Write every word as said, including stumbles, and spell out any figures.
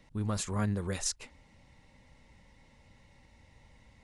We must run the risk.